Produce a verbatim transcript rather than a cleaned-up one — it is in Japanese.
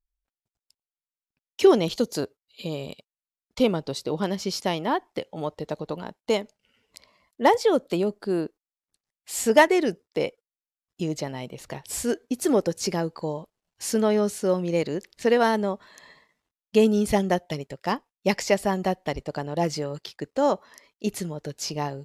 今日ね、一つ、えーテーマとしてお話ししたいなって思ってたことがあって、ラジオってよく素が出るって言うじゃないですか。素、いつもと違うこう素の様子を見れる。それはあの芸人さんだったりとか役者さんだったりとかのラジオを聞くと、いつもと違う